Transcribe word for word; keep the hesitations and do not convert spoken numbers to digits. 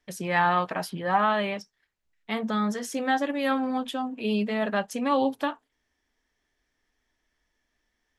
universidad a otras ciudades. Entonces sí me ha servido mucho y de verdad sí me gusta.